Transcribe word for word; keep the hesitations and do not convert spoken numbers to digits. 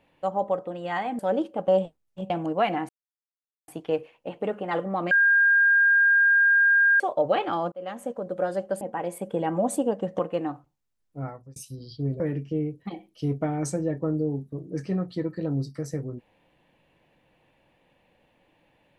dos oportunidades solistas, pues es muy buenas. Así que espero que en algún momento, o bueno, te lances con tu proyecto. Me parece que la música, que es por qué no. Ah, pues sí, Jimena, a ver qué, qué pasa ya cuando... Es que no quiero que la música se vuelva